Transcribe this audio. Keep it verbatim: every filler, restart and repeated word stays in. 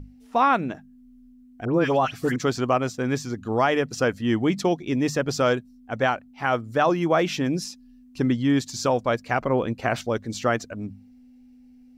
fun. And we're the one pretty Twisted Abundance, and this is a great episode for you. We talk in this episode about how valuations can be used to solve both capital and cash flow constraints. And